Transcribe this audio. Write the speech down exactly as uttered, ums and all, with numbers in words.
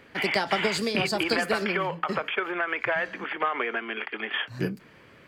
Παγκοσμίως αυτός δεν είναι. Από τα πιο δυναμικά έτη που θυμάμαι, για να είμαι ειλικρινής.